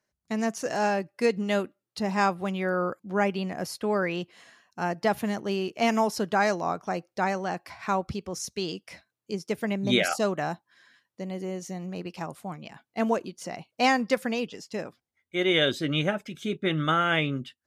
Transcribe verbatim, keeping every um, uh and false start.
And that's a good note to have when you're writing a story, uh, definitely. And also dialogue, like dialect, how people speak is different in Minnesota yeah. than it is in maybe California, and what you'd say, and different ages too. It is. And you have to keep in mind